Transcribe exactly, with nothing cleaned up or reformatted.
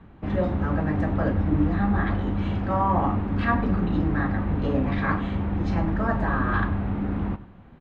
เครือของเรากำลังจะเปิดพูลวิลล่าใหม่ก็ถ้าเป็นคุณอิงมากับคุณเอนะคะดิฉันก็จะ